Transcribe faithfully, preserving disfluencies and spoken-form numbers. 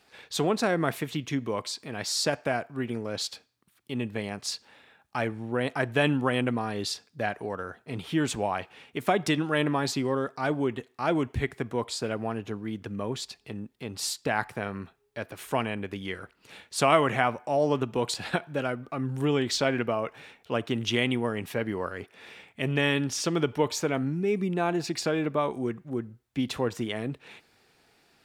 So once I had my fifty-two books and I set that reading list in advance, I ran, I then randomize that order. And here's why. If I didn't randomize the order, I would I would pick the books that I wanted to read the most and, and stack them at the front end of the year. So I would have all of the books that I'm, I'm really excited about, like in January and February. And then some of the books that I'm maybe not as excited about would, would be towards the end.